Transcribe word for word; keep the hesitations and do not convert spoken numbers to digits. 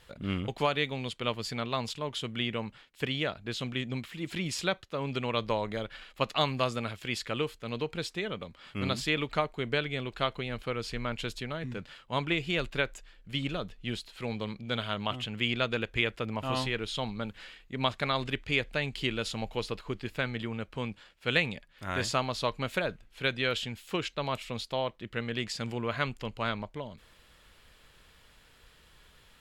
Mm. Och varje gång de spelar för sina landslag så blir de fria. Det som blir, de blir frisläppta under några dagar för att andas den här friska luften, och då presterar de. Mm. Men att se Lukaku i Belgien, Lukaku jämföras i Manchester United, mm. och han blir helt rätt vilad just från de, den här matchen. Mm. Vilad eller petad, man får ja. se det som. Men man kan aldrig peta en kille som har kostat sjuttiofem miljoner pund för länge. Nej. Det är samma sak med Fred. Fred gör sin första match från start i Premier League sen Wolverhampton på hemmaplan.